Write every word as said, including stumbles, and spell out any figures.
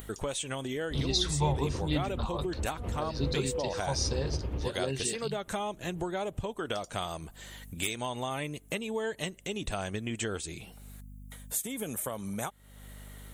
For question on the air, you'll receive a Borgata Poker dot com baseball hat. Borgata Casino dot com and Borgata Poker dot com. Game online, anywhere and anytime in New Jersey. Stephen from Mount...